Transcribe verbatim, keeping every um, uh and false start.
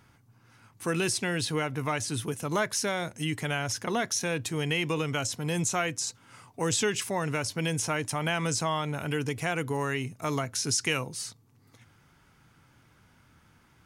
For listeners who have devices with Alexa, you can ask Alexa to enable Investment Insights or search for Investment Insights on Amazon under the category Alexa Skills.